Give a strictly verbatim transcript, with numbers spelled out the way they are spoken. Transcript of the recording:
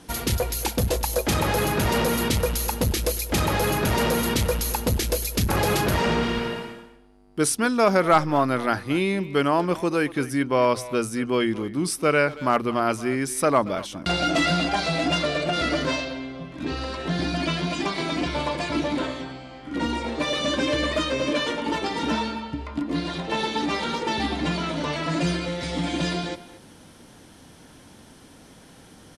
بسم الله الرحمن الرحیم. به نام خدایی که زیباست و زیبایی رو دوست داره. مردم عزیز سلام بر شما.